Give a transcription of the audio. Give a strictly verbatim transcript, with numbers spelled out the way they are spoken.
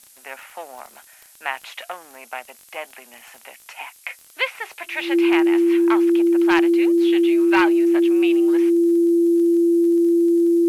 their form matched only by the deadliness of their tech. This is Patricia Tanis. I'll skip the platitudes should you value such meaningless